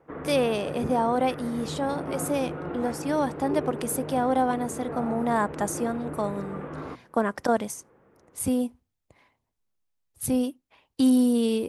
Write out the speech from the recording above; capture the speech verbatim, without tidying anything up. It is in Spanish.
Este es de ahora y yo ese lo sigo bastante porque sé que ahora van a hacer como una adaptación con, con actores. Sí, sí. Y